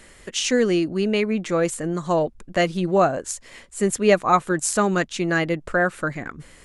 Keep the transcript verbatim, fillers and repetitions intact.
But surely we may rejoice in the hope that he was, since we have offered so much united prayer for him.